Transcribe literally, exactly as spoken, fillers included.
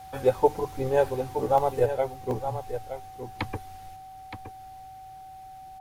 Viajó por primera vez con un programa teatral propio.